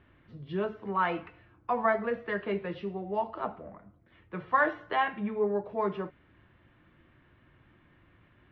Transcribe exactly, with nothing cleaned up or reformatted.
just like a regular staircase that you will walk up on. The first step, you will record your